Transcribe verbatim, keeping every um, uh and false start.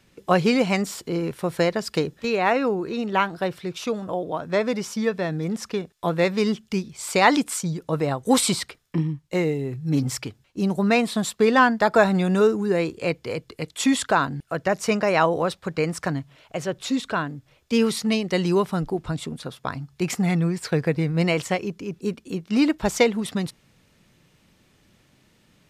Og hele hans øh, forfatterskab, det er jo en lang refleksion over, hvad vil det sige at være menneske, og hvad vil det særligt sige at være russisk mm. øh, menneske. I en roman som Spilleren, der gør han jo noget ud af, at, at, at tyskeren, og der tænker jeg jo også på danskerne, altså tyskeren, det er jo sådan en, der lever for en god pensionsopsparing. Det er ikke sådan, han udtrykker det, men altså et, et, et, et lille parcelhus med en